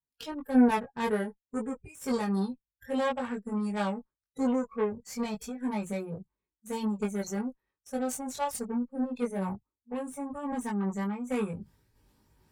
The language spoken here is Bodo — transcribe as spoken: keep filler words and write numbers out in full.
खेमकन्नार आरो उडुपी जिल्लानि खोला बाहागोनि राव तुलुखौ सिनायथि होनाय जायो, जायनि गेजेरजों सरासनस्रा सुबुंफोरनि गेजेराव बयजोंबो मोजां मोनजानाय जायो।